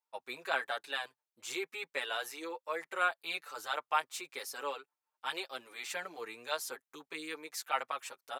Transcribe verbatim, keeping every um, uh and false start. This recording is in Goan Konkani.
शॉपिंग कार्टांतल्यान जेपी पॅलाझियो अल्ट्रा एक हजार पांचशीं कॅसरोल आनी अन्वेषण मोरिंगा सट्टू पेय मिक्स काडपाक शकता?